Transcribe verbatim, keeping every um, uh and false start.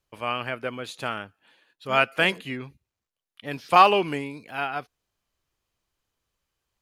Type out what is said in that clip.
if I don't have that much time. So I thank you and follow me. I, I